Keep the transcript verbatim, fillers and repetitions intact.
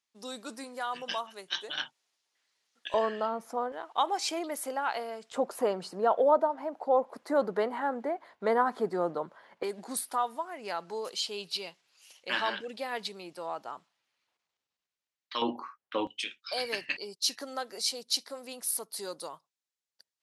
Duygu dünyamı mahvetti. Ondan sonra ama şey mesela e, çok sevmiştim. Ya o adam hem korkutuyordu beni hem de merak ediyordum. E, Gustav var ya bu şeyci. E, hamburgerci miydi o adam? Tavuk, tavukçu. Evet, e, chicken şey chicken wings satıyordu.